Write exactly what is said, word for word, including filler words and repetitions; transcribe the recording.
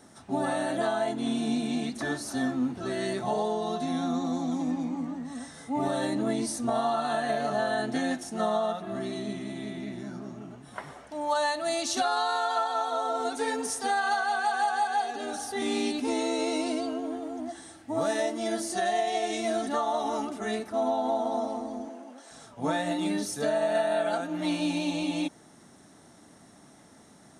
When I need to simply hold you, when we smile and it's not real, when we shout instead of speaking, when you say you don't recall, when you stare at me.